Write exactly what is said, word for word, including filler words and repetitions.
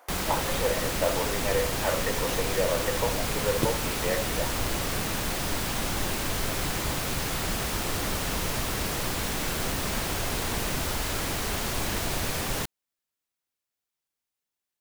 Marquesaren eta Burdinaren arteko segida bateko muturreko bideak dira.